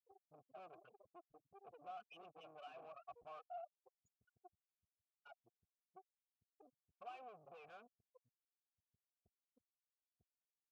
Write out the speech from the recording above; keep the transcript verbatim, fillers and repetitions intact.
It's not anything that I want a part of. But I was bigger.